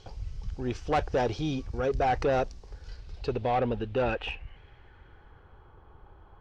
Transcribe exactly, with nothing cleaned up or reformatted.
reflect that heat right back up to the bottom of the Dutch.